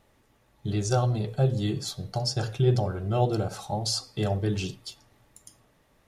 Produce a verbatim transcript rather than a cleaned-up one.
Les armées alliées sont encerclées dans le nord de la France et en Belgique.